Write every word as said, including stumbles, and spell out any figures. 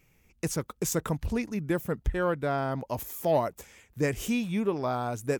It's a it's a completely different paradigm of thought that he utilized that